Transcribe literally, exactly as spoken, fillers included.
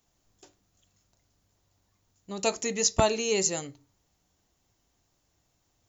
ну так ты бесполезен